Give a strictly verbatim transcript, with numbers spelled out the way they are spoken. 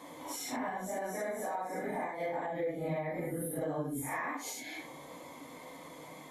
Um, so service dogs are protected under the American Disabilities Act.